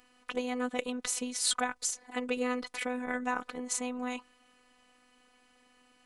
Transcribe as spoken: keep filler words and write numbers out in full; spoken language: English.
Another imp seized Scraps and began to throw her about in the same way.